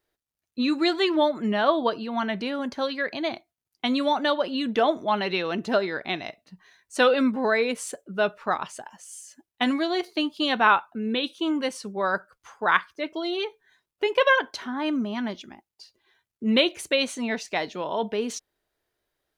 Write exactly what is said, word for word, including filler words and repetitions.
you really won't know what you want to do until you're in it. And you won't know what you don't want to do until you're in it. So embrace the process. And really thinking about making this work practically, think about time management. Make space in your schedule based